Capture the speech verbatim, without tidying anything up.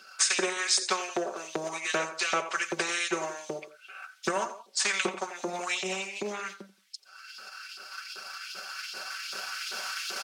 hacer esto o voy a ya aprender o no, si lo pongo muy